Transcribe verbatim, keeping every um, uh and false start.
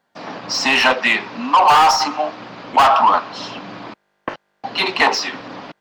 seja de, no máximo, quatro anos. O que ele quer dizer?